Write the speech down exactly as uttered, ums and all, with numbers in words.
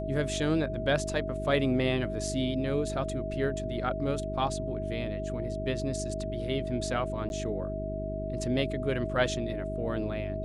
You have shown that the best type of fighting man of the sea knows how to appear to the utmost possible advantage when his business is to behave himself on shore, and to make a good impression in a foreign land.